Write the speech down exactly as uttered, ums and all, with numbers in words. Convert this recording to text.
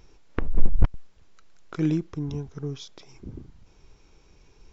клип не грусти